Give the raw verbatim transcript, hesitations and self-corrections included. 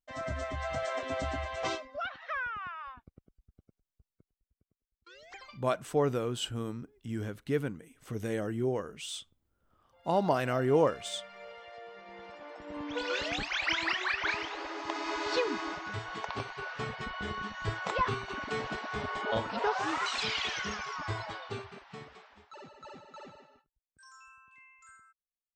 but for those whom you have given me, for they are yours. All mine are yours.